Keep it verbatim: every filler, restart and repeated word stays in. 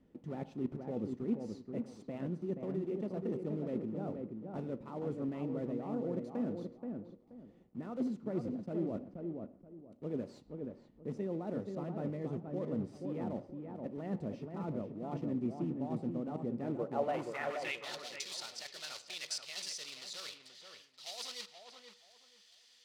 to actually patrol the streets expands the authority of the D H S. I think it's the only way it can go. Either their powers remain where they are, or it expands. Now this is crazy. I'll tell you what. Look at this. Look at this. They say a letter signed by mayors of Portland, Seattle, Atlanta, Chicago, Washington, D C, Boston, Philadelphia, Denver, L A, San Jose, Tucson, Sacramento, Phoenix, Kansas City, Missouri. Calls on your